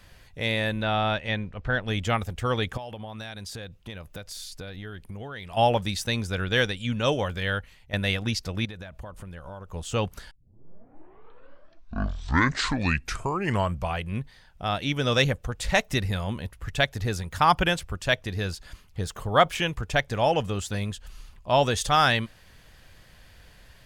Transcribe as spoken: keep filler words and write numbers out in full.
And uh, and apparently Jonathan Turley called him on that and said, you know, that's uh, you're ignoring all of these things that are there that you know are there, and they at least deleted that part from their article. So eventually turning on Biden, uh, even though they have protected him, and protected his incompetence, protected his his corruption, protected all of those things all this time.